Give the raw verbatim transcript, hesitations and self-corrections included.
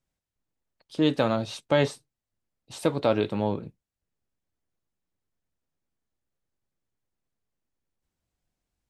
ケイタはなんか失敗し、したことあると思う？